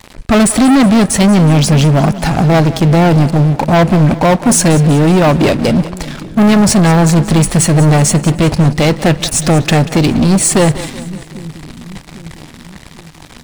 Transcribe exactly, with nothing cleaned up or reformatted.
Palestrina je bio cenjen još za života, a veliki deo njegovog obimnog opusa je bio i objavljen. U njemu se nalazi trista sedamdeset pet moteta, sto četiri mise,